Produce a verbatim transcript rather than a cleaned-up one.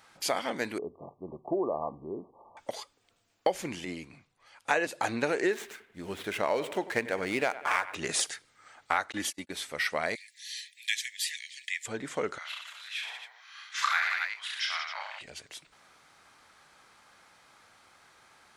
Sache, wenn du etwas, wenn du Kohle haben willst, auch offenlegen. Alles andere ist, juristischer Ausdruck, kennt aber jeder, Arglist. Arglistiges Verschweigen. Und deshalb ist hier auch in dem Fall die Volker sich frei ersetzen.